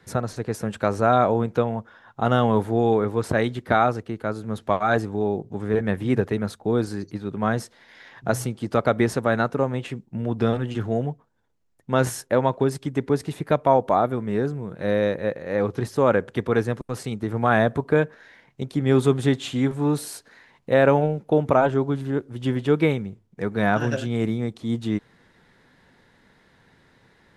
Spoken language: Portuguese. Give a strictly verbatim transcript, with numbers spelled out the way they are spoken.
pensar nessa questão de casar, ou então, ah não, eu vou, eu vou sair de casa aqui, casa dos meus pais, e vou, vou viver minha vida, ter minhas coisas e tudo mais. Assim que tua cabeça vai naturalmente mudando de rumo, mas é uma coisa que depois que fica palpável mesmo, é, é, é outra história. Porque, por exemplo, assim, teve uma época em que meus objetivos eram comprar jogo de, vi- de videogame. Eu ganhava um dinheirinho aqui